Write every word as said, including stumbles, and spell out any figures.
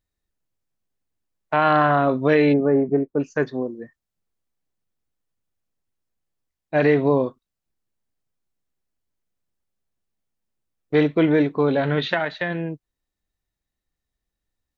हाँ वही वही बिल्कुल सच बोल रहे हैं। अरे वो बिल्कुल बिल्कुल अनुशासन।